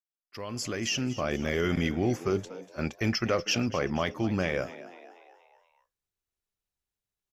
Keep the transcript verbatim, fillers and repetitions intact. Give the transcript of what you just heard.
Translation by Naomi Wolford and introduction by Michael Mayer.